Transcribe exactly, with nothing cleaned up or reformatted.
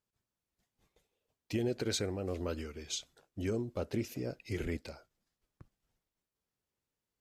Tiene tres hermanos mayores: John, Patricia y Rita.